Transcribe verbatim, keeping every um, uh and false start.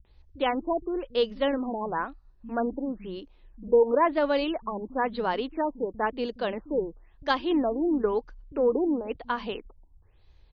त्यांच्यातील एक जण म्हणाला, मंत्रीजी, डोंगराजवळील आमच्या ज्वारीच्या शेतातील कणसे काही नवीन लोक तोडून नेत आहेत.